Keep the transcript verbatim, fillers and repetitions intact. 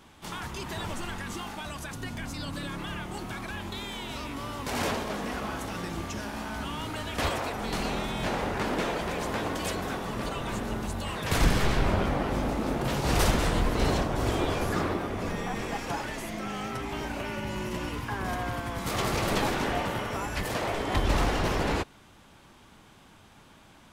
Aquí tenemos una canción para los aztecas y los de la marabunta grande. ¡Vamos! ¡Ya basta de luchar! ¡No, hombre, déjalos que peleen! ¡Que están quietos con drogas y con pistolas!